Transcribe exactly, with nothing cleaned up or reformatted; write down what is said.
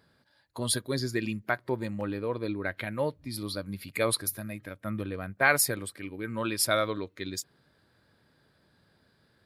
consecuencias del impacto demoledor del huracán Otis, los damnificados que están ahí tratando de levantarse, a los que el gobierno no les ha dado lo que les